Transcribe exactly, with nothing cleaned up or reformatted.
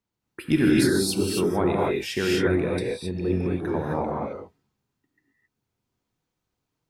Peters is with her wife, Sherry Leggett, in Lakewood, Colorado.